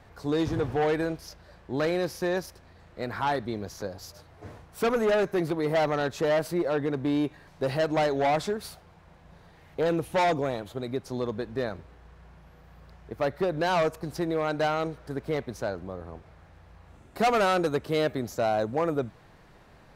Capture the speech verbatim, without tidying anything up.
collision avoidance, lane assist, and high beam assist. Some of the other things that we have on our chassis are going to be the headlight washers and the fog lamps when it gets a little bit dim. If I could now, let's continue on down to the camping side of the motorhome. Coming on to the camping side, one of the